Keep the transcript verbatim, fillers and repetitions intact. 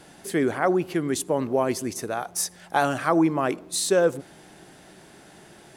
through how we can respond wisely to that and how we might serve